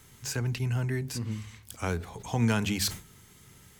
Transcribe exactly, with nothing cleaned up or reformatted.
seventeen hundreds. Mm-hmm. Uh, Hongganji